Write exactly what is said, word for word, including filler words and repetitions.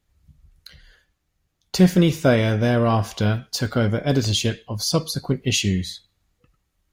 Tiffany Thayer thereafter took over editorship of subsequent issues.